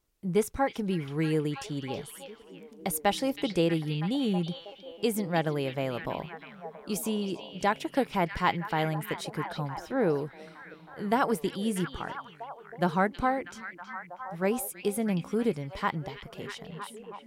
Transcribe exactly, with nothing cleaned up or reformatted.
This part can be really tedious, especially if the data you need isn't readily available. You see, Doctor Cook had patent filings that she could comb through. That was the easy part. The hard part? Race isn't included in patent applications.